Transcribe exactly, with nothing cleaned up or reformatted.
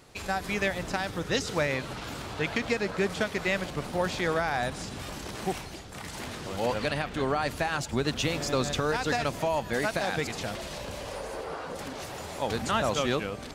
not be there in time for this wave. They could get a good chunk of damage before she arrives. Well, going to have to arrive fast with a Jinx. Those turrets are going to fall very not fast. Not that big a chunk. Oh, good nice spell shield. shield.